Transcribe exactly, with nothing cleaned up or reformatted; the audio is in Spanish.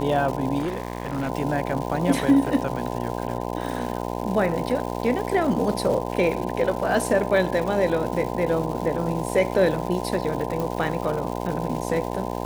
a vivir en una tienda de campaña perfectamente, yo creo. Bueno, yo, yo no creo mucho que, que lo pueda hacer por el tema de, lo, de, de, los, de los insectos, de los bichos. Yo le tengo pánico a los, a los insectos.